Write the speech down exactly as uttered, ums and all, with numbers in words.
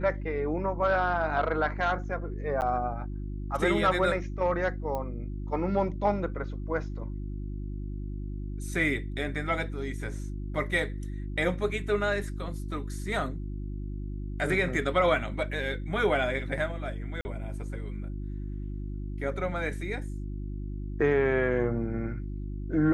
que uno va a relajarse, a, a, a ver sí, una buena historia con, con un montón de presupuesto. Sí, entiendo lo que tú dices, porque es un poquito una desconstrucción, así que uh-huh. entiendo, pero bueno, eh, muy buena, dejémoslo ahí, muy buena esa segunda. ¿Qué otro me decías? Eh,